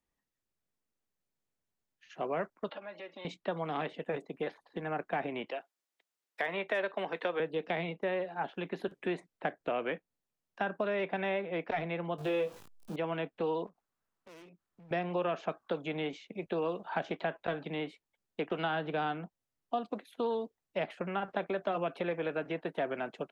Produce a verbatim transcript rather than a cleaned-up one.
সবার প্রথমে যে জিনিসটা মনে হয় সেটা হচ্ছে গিয়ে সিনেমার কাহিনীটা। কাহিনীটা এরকম হইতে হবে যে কাহিনীতে আসলে কিছু টুইস্ট থাকতে হবে। তারপরে এখানে এই কাহিনীর মধ্যে যেমন একটু ব্যঙ্গরসাত্মক জিনিস, একটু হাসি ঠাট্টার জিনিস, একটু নাচ গান, অল্প কিছু অ্যাকশন না থাকলে তো আবার ছেলেপেলেরা যেতে চাবে না, ছোট